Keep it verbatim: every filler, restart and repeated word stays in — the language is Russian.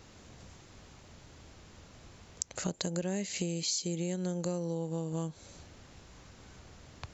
фотографии сиреноголового